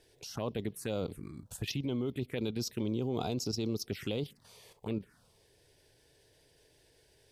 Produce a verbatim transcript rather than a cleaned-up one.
schaut, da gibt es ja verschiedene Möglichkeiten der Diskriminierung. Eins ist eben das Geschlecht und